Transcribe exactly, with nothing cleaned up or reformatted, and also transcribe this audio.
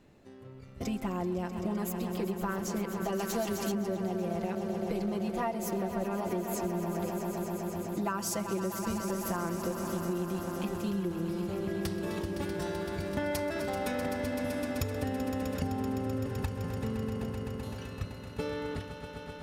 Ritaglia una spicchio di pace dalla tua routine giornaliera per meditare sulla parola del Signore. Lascia che lo Spirito Santo ti guidi e ti illumini.